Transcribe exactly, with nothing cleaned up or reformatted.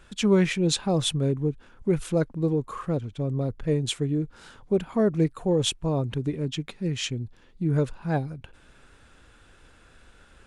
The situation as housemaid would reflect little credit on my pains for you, would hardly correspond to the education you have had."